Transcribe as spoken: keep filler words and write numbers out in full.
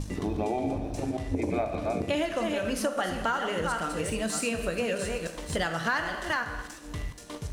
Es el compromiso palpable de los campesinos cienfuegueros trabajar